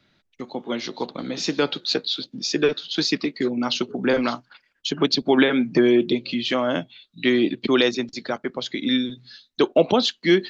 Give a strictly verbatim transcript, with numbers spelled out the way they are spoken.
Je comprends, je comprends. Mais c'est dans toute cette, c'est dans toute société qu'on a ce problème-là, ce petit problème de, d'inclusion, hein, de, pour les handicapés, parce que il, donc on pense que